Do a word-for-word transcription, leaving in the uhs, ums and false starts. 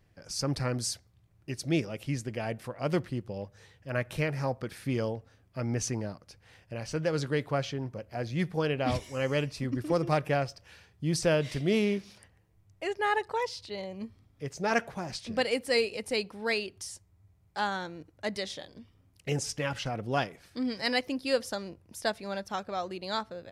sometimes it's me, like he's the guide for other people, and I can't help but feel I'm missing out. And I said that was a great question, but as you pointed out when I read it to you before the podcast, you said to me, it's not a question. It's not a question. But it's a it's a great um, addition. And snapshot of life. Mm-hmm. And I think you have some stuff you want to talk about leading off of it.